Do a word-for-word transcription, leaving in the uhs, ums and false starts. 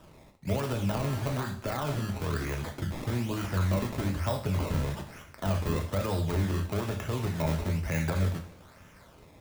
More than nine hundred thousand Floridians could soon lose their Medicaid health insurance after a federal waiver for the COVID nineteen pandemic.